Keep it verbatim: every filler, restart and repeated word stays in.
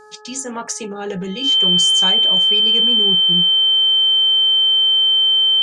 diese maximale Belichtungszeit auf wenige Minuten.